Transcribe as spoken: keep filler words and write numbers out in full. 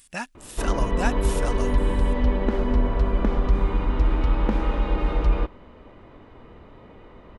That fellow, that fellow.